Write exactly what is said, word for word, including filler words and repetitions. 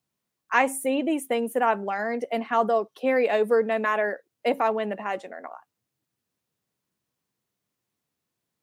I see these things that I've learned and how they'll carry over no matter if I win the pageant or not.